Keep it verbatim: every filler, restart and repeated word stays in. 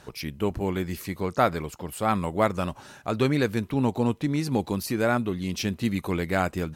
Dopo le difficoltà dello scorso anno guardano al duemilaventuno con ottimismo, considerando gli incentivi collegati al